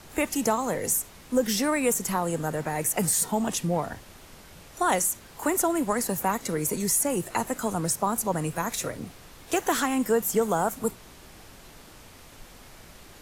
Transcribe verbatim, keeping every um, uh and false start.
fifty dollars, luxurious Italian leather bags, and so much more. Plus, Quince only works with factories that use safe, ethical, and responsible manufacturing. Get the high-end goods you'll love with